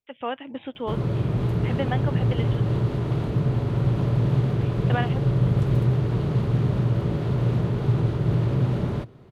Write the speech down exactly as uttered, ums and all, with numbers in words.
الفواكه بحب السطوات، بحب المانجا وبحب الاسود. طب انا بحب